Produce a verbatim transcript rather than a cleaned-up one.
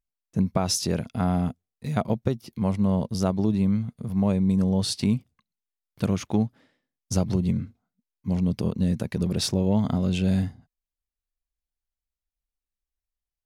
ten pastier. A ja opäť možno zabludím v mojej minulosti, trošku zabludím. Možno to nie je také dobré slovo, ale že